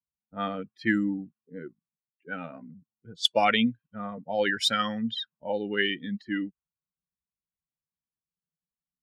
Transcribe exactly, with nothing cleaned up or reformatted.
uh, to um, spotting um, all your sounds all the way into